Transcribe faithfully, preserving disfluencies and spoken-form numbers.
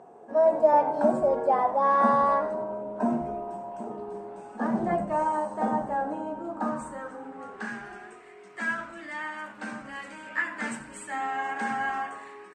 menjadi sejarah. Andai kata kami buku semua, tahulah bunga di atas pusara.